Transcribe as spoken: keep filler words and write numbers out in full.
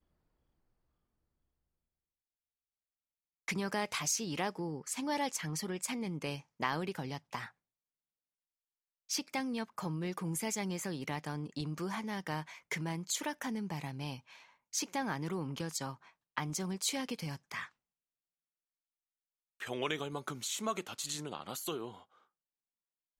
그녀가 다시 일하고 생활할 장소를 찾는데 나흘이 걸렸다. 식당 옆 건물 공사장에서 일하던 인부 하나가 그만 추락하는 바람에 식당 안으로 옮겨져 안정을 취하게 되었다. 병원에 갈 만큼 심하게 다치지는 않았어요.